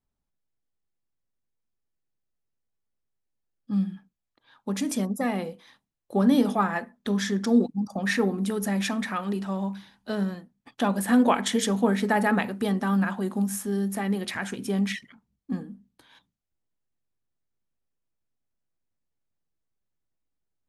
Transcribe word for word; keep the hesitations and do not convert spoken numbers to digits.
嗯，我之前在国内的话，都是中午跟同事，我们就在商场里头，嗯，找个餐馆儿吃吃，或者是大家买个便当拿回公司，在那个茶水间吃。嗯。